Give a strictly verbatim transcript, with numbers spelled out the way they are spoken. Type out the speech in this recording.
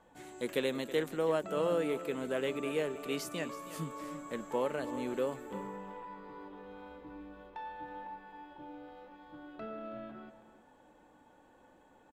El que le mete el flow a todo y el que nos da alegría, el Cristian, el Porras, mi bro.